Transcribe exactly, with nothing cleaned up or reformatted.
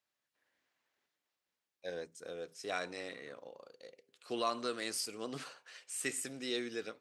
Evet, evet. Yani, eee, o, eee, kullandığım enstrümanım sesim diyebilirim.